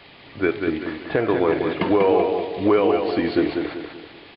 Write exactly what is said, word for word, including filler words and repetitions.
that the tenderloin is well, well seasoned.